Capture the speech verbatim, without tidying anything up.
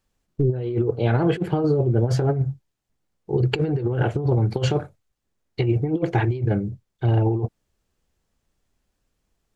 زي الو- يعني انا بشوف هازارد مثلا وكيفن دي بروين ألفين وتمنتاشر، الاثنين دول تحديدا، آه